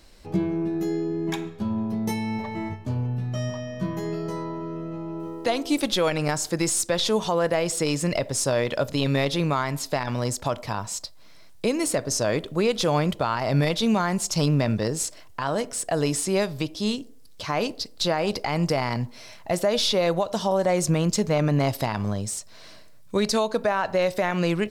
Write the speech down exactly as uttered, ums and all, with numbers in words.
Thank you for joining us for this special holiday season episode of the Emerging Minds Families podcast. In this episode, we are joined by Emerging Minds team members Alex, Alicia, Vicky, Kate, Jade and Dan as they share what the holidays mean to them and their families. We talk about their family